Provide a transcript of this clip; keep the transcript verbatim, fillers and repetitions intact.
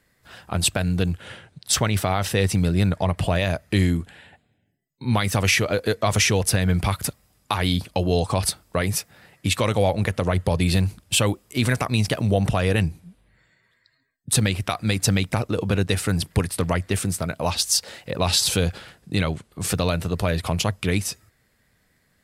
and spending twenty-five, thirty million on a player who might have a sh- have a short-term impact, that is a Walcott, right? He's got to go out and get the right bodies in. So even if that means getting one player in to make it that make to make that little bit of difference, but it's the right difference, then it lasts. It lasts for, you know, for the length of the player's contract. Great.